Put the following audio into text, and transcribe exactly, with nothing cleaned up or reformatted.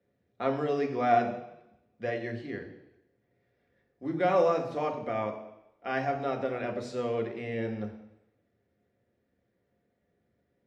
I'm really glad that you're here. We've got a lot to talk about. I have not done an episode in